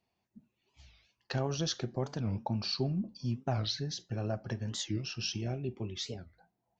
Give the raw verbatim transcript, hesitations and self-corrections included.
Causes que porten al consum i bases per a la prevenció social i policial.